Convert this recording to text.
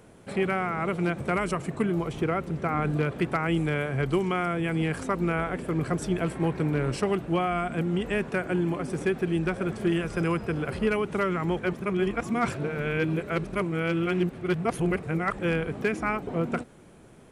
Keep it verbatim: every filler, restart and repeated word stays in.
أخيرا عرفنا تراجع في كل المؤشرات نتاع القطاعين هذوما، يعني خسرنا أكثر من خمسين ألف موطن شغل ومئات المؤسسات اللي اندثرت في السنوات الأخيرة، والتراجع موقف الذي أسمح التاسعة